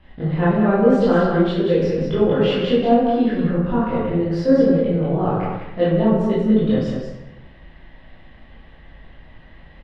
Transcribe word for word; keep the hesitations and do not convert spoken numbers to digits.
and having by this time reached the basement's door, she took out a key from her pocket and, inserting it in the lock, at once admitted us.